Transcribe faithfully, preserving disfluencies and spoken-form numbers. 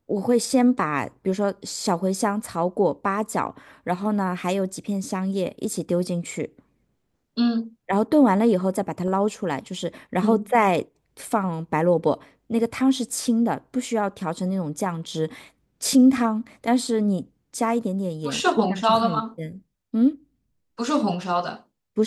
我会先把比如说小茴香、草果、八角，然后呢还有几片香叶一起丢进去，嗯然后炖完了以后再把它捞出来，就是然后嗯再放白萝卜。那个汤是清的，不需要调成那种酱汁，清汤，但是你加一点点盐，不是红这样是烧的吗？很鲜。嗯。不是红烧的。